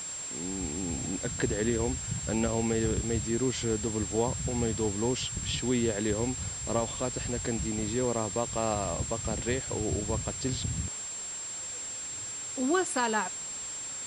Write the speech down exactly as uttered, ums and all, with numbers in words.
نأكد عليهم انهم ما يديروش دوبل فوا وما يدوبلوش شويه عليهم، راه واخا حنا كندينيجيو راه باقا باقا الريح وباقا الثلج. وصل